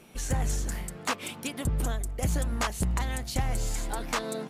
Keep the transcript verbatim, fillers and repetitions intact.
Get the pump, that's a must, I don't trust. Okay.